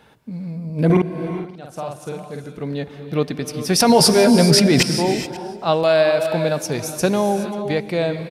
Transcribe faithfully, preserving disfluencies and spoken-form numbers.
nemluvím o nadsázce, jak by pro mě bylo typický. Což samo o sobě nemusí být chybou, ale v kombinaci s cenou, věkem,